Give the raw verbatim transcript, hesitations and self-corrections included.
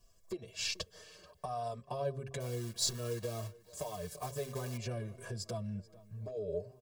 finished, um, I would go Tsunoda five. I think Guan Yu Zhou has done more